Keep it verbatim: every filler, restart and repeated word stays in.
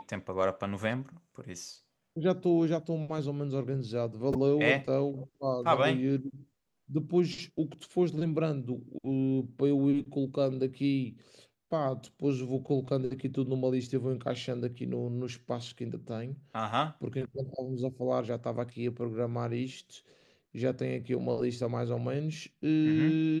tempo agora para novembro, por isso. Já estou já estou mais ou menos organizado. Valeu, é? Então. Está bem. Depois, o que te fores lembrando, uh, para eu ir colocando aqui, pá, depois vou colocando aqui tudo numa lista e vou encaixando aqui no, nos espaços que ainda tenho. Uh-huh. Porque enquanto estávamos a falar, já estava aqui a programar isto, já tenho aqui uma lista mais ou menos. Uh, uhum.